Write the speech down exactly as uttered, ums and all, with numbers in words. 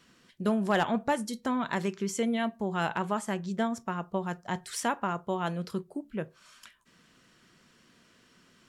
Donc voilà, on passe du temps avec le Seigneur pour euh, avoir sa guidance par rapport à, à tout ça, par rapport à notre couple.